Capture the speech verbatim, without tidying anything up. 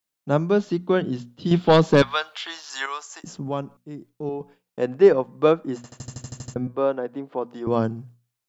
Number sequence is T four seven three zero six one eight O and date of birth is December nineteen forty-one.